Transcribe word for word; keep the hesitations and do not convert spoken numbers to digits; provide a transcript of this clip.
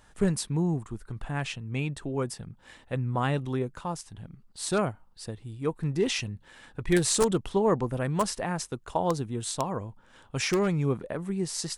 Prince, moved with compassion, made towards him, and mildly accosted him. "Sir," said he, "your condition appears so deplorable that I must ask the cause of your sorrow, assuring you of every assistance